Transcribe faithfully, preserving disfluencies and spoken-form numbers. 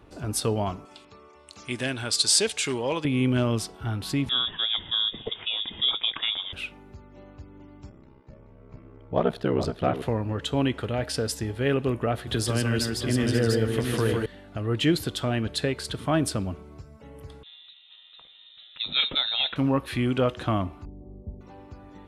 and so on. He then has to sift through all of the emails and see what if there was a platform where Tony could access the available graphic designers, designers in his area for free, free and reduce the time it takes to find someone. can work for you dot com